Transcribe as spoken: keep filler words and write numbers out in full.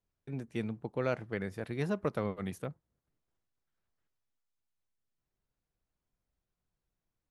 entiendo un poco la referencia. Ricky es el protagonista.